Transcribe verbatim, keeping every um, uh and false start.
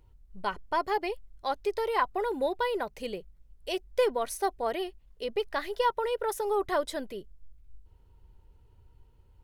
ବାପା ଭାବେ ଅତୀତରେ ଆପଣ ମୋ ପାଇଁ ନଥିଲେ। ଏତେ ବର୍ଷ ପରେ ଏବେ କାହିଁକି ଆପଣ ଏ ପ୍ରସଙ୍ଗ ଉଠାଉଛନ୍ତି?